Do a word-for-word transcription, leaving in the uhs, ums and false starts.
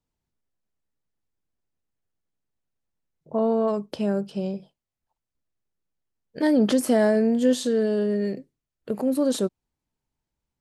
哦，OK OK。那你之前就是呃工作的时候，